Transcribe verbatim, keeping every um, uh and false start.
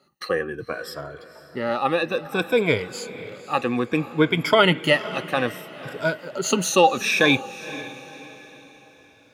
clearly the better side. Yeah, I mean, the, the thing is, Adam, we've been we've been trying to get a kind of uh, some sort of shape